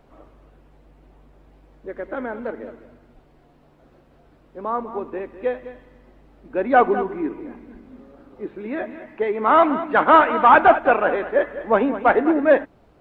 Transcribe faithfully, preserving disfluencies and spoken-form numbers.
ये कहता है मैं अंदर गया, इमाम को देख के गरिया गुलू गिर गया, इसलिए कि इमाम जहां इबादत कर रहे थे वहीं पहलू में